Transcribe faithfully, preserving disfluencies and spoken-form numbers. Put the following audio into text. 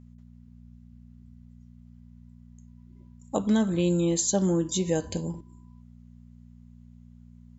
обновление самой девятого